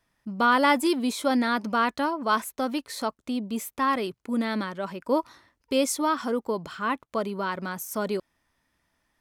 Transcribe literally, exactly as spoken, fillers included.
बालाजी विश्वनाथबाट वास्तविक शक्ति बिस्तारै पुनामा रहेको पेसवाहरूको भाट परिवारमा सऱ्यो।